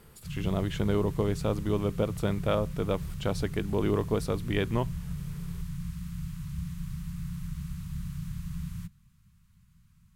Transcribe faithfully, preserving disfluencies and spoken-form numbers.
čiže navýšené úrokové sadzby o dve percentá, teda v čase, keď boli úrokové sadzby jedno.